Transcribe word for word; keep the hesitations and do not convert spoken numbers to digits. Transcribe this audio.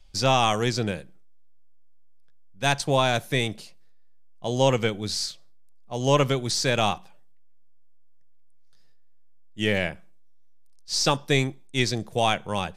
Bizarre, isn't it? That's why I think a lot of it was a lot of it was set up. Yeah. Something isn't quite right.